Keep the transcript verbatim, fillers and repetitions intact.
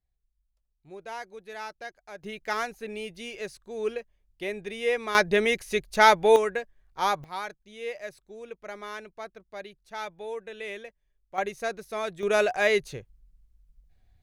मुदा गुजरातक अधिकांश निजी स्कूल केन्द्रीय माध्यमिक शिक्षा बोर्ड आ भारतीय स्कूल प्रमाणपत्र परीक्षा बोर्ड लेल परिषदसँ जुड़ल अछि।